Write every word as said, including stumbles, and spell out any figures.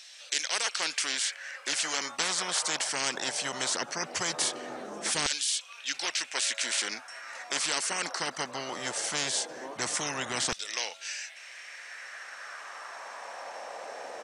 In other countries, if you embezzle state fund, if you misappropriate funds, you go through prosecution. If you are found culpable, you face the full rigors of the law.